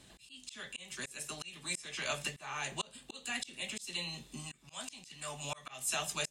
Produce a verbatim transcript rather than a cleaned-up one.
piqued your interest as the lead researcher of the guide? What what got you interested in wanting to know more about Southwest